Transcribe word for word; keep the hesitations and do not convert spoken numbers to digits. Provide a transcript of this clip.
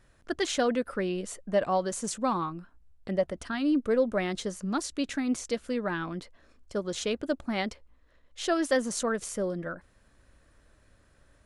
But the show decrees that all this is wrong, and that the tiny, brittle branches must be trained stiffly round till the shape of the plant shows as a sort of cylinder.